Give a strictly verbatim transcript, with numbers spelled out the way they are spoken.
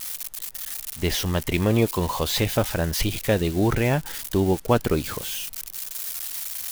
De su matrimonio con Josefa Francisca de Gurrea tuvo cuatro hijos.